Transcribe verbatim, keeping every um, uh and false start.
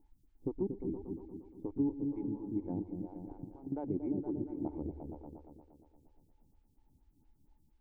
চতুৰ্থী চতুৰ্থী দিনা সন্ধ্যা দেৱীৰ পূজা হয়।